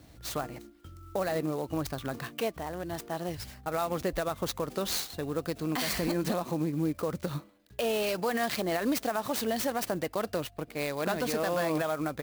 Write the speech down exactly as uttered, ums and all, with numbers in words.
Suárez. Hola de nuevo, ¿cómo estás, Blanca? ¿Qué tal? Buenas tardes. Hablábamos de trabajos cortos, seguro que tú nunca has tenido un trabajo muy, muy corto. Eh, bueno, en general mis trabajos suelen ser bastante cortos, porque bueno, ¿Cuánto yo... se tarda en grabar una película?